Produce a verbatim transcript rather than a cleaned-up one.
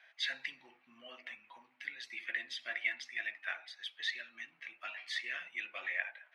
S'han tingut molt en compte les diferents variants dialectals, especialment el valencià i el balear.